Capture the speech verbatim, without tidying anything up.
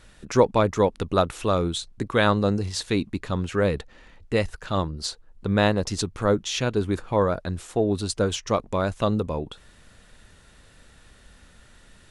Drop by drop the blood flows, the ground under his feet becomes red. Death comes. The man at his approach shudders with horror and falls as though struck by a thunderbolt.